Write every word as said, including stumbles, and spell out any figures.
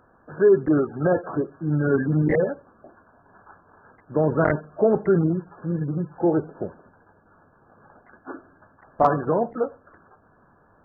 c'est de mettre une lumière dans un contenu qui lui correspond. Par exemple,